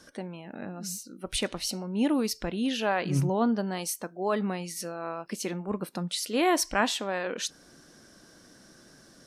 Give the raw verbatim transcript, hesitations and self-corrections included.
э, с, вообще по всему миру, из Парижа, из mm-hmm. Лондона, из Стокгольма, из э, Екатеринбурга в том числе, спрашивая, что